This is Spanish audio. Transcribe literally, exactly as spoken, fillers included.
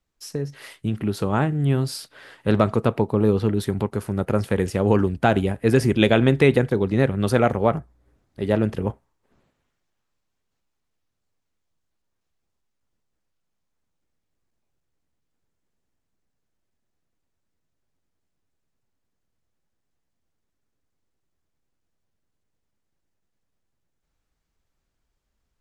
meses, incluso años. El banco tampoco le dio solución porque fue una transferencia voluntaria. Es decir, legalmente ella entregó el dinero, no se la robaron. Ella lo entregó.